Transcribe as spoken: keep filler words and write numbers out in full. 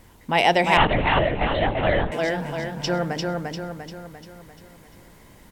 My other half, German, German, German, German, German, German.